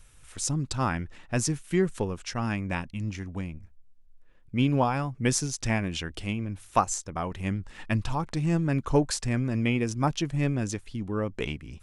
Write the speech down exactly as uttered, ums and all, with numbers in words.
for some time, as if fearful of trying that injured wing. Meanwhile, Missus Tanager came and fussed about him, and talked to him and coaxed him and made as much of him as if he were a baby.